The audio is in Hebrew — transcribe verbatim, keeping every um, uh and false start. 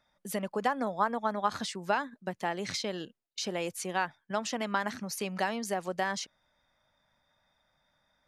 זה נקודה נורא נורא נורא חשובה בתהליך של, של היצירה. לא משנה מה אנחנו עושים, גם אם זה עבודה ש...